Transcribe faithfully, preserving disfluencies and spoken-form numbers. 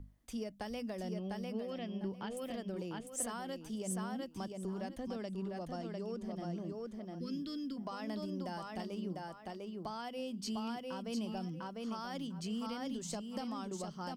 ತಲೆಗಳನ್ನು ತಲೆಗಳನ್ನು ಅಸ್ತ್ರದೊಳೆ ಸಾರಥಿಯ ಸಾರಥಿಯನ್ನು ರಥದೊಳಗಿರುವ ಯೋಧನ ಯೋಧನನ್ನು ಒಂದೊಂದು ಬಾಣದಿಂದ ತಲೆಯು ತಲೆಯು ಪಾರೆ ಜೀರೆ ಅವೆನೆಗಂ ಅವೆನೆ ಹಾರಿ ಜೀರೆಂದು ಶಬ್ದ ಮಾಡುವ